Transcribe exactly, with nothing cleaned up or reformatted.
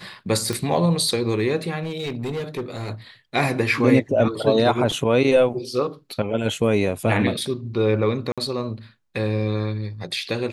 بس في معظم الصيدليات يعني الدنيا بتبقى اهدى شويه، الدنيا بتبقى يعني اقصد مريحة لو شوية بالظبط. وشغالة شوية، يعني فاهمك. اقصد لو انت مثلا آه، هتشتغل